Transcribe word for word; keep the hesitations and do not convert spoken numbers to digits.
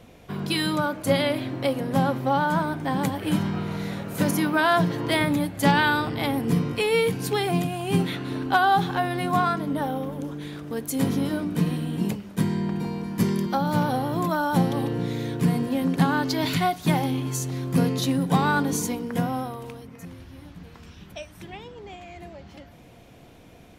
You all day, making love all night. First you're up, then you're down, and in between. Oh, I really wanna know, what do you mean? Oh, oh, when you nod your head yes, but you wanna say no.